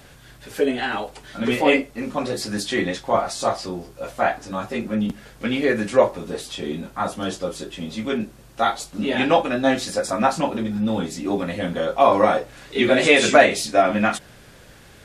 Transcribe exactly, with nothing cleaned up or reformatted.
for filling it out. And I mean, in, in context of this tune, it's quite a subtle effect, and I think when you when you hear the drop of this tune, as most dubstep tunes, you wouldn't. That's yeah. you're not going to notice that sound. That's not going to be the noise that you're going to hear and go, oh right. You're going to hear the bass. I mean that's.